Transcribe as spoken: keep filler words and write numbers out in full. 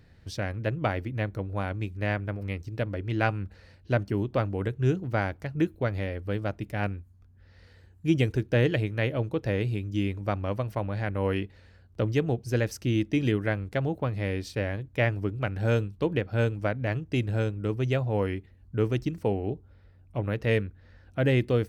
sản đánh bại Việt Nam Cộng hòa miền Nam năm một nghìn chín trăm bảy mươi lăm, làm chủ toàn bộ đất nước và cắt đứt quan hệ với Vatican. Ghi nhận thực tế là hiện nay ông có thể hiện diện và mở văn phòng ở Hà Nội. Tổng giám mục Zelensky tiên liệu rằng các mối quan hệ sẽ càng vững mạnh hơn, tốt đẹp hơn và đáng tin hơn đối với giáo hội, đối với chính phủ. Ông nói thêm, ở đây tôi